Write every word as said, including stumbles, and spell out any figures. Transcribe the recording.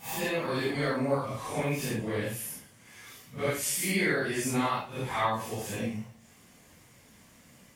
sin or that we are more acquainted with. But fear is not the powerful thing.